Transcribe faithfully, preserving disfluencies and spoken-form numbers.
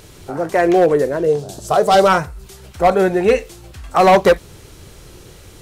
ผมก็แกล้งโง่ไปอย่างนั้นเองสายไฟมาก่อนอื่นอย่างนี้เอาเราเก็บ